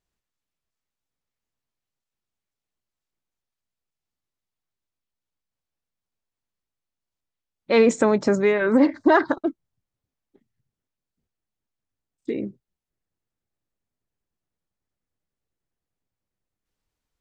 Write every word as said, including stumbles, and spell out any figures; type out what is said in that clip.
He visto muchos videos. Sí.